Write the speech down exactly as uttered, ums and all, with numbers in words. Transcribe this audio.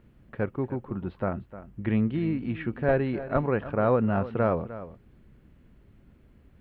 کەرکووک و کوردستان گرنگی ئیشوکاری ئەم ڕێکخراوە ناسراوە